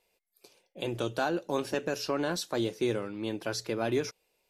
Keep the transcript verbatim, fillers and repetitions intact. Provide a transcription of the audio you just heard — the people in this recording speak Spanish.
En total once personas fallecieron, mientras que varios fueron heridos.